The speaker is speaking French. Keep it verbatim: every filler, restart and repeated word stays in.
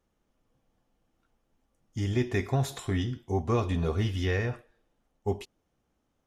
Il était construit au bord d'une rivière, au pied